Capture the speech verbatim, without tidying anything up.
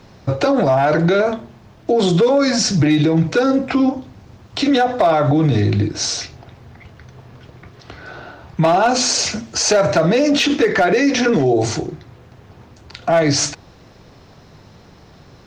tão larga, os dois brilham tanto que me apago neles. Mas certamente pecarei de novo. A